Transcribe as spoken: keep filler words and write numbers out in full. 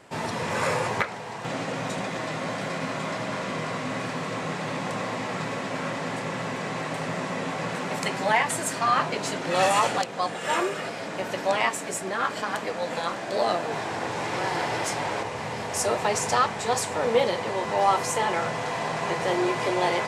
If the glass is hot, it should blow out like bubble gum. If the glass is not hot, it will not blow. Right. So if I stop just for a minute, it will go off center, but then you can let it